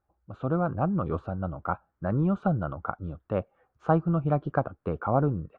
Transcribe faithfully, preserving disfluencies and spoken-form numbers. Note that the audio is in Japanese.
それは何の予算なのか、何予算なのかによって、財布の開き方って変わるんで